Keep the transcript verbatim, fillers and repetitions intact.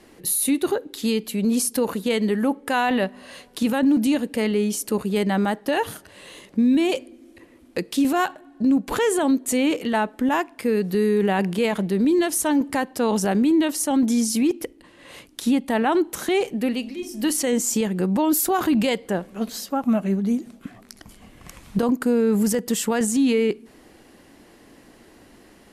Sudre, qui est une historienne locale, qui va nous dire qu'elle est historienne amateur, mais qui va nous présenter la plaque de la guerre de mille neuf cent quatorze à mille neuf cent dix-huit, qui est à l'entrée de l'église de Saint-Syrgue. Bonsoir Huguette. Bonsoir Marie-Odile. Donc euh, vous êtes choisie et